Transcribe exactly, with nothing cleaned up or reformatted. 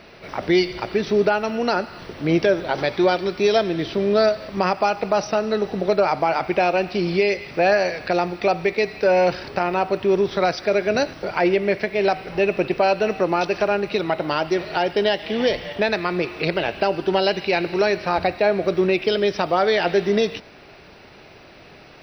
අපි අපි සූදානම් වුණත් මීට මැතිවරණ තියලා මිනිසුන්ව මහපාට බස්සන්න ලොකු මොකද අපිට ආරංචි ඊයේ රෑ කොළඹ ක්ලබ් එකෙත් තානාපතිවරු රැස් කරගෙන I M F එකේ දෙන ප්‍රතිපාදන ප්‍රමාද කරන්න කියලා මට මාධ්‍ය ආයතනයක් කිව්වේ නෑ නෑ මම එහෙම නැත්තම් ඔබතුමාලාට කියන්න පුළුවන් ඒ සාකච්ඡාවේ මොකද උනේ කියලා මේ සභාවේ අද දිනේ